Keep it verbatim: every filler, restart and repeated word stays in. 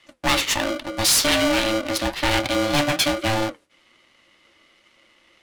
restaurant with the same name is located in Libertyville.